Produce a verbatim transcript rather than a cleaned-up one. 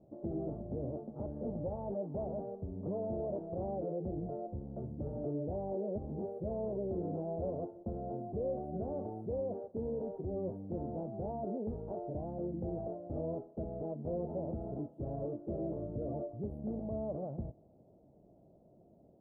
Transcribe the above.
Охвалова город правильный, здесь гуляет веселый народ. Здесь на всех перекрестках годами окраины кто-то кого-то встречает и ждет. Здесь немало